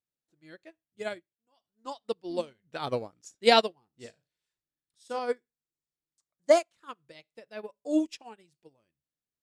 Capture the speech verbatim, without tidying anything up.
America. You know, not, not the balloon. The other ones. The other ones. Yeah. So that come back that they were all Chinese balloon.